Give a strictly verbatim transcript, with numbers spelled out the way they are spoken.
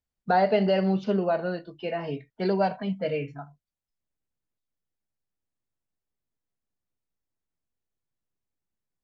Va a depender mucho el lugar donde tú quieras ir. ¿Qué lugar te interesa?